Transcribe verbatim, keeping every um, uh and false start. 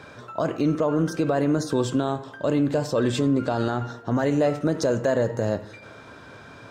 और इन प्रॉब्लम्स के बारे में सोचना और इनका सॉल्यूशन निकालना हमारी लाइफ में चलता रहता है।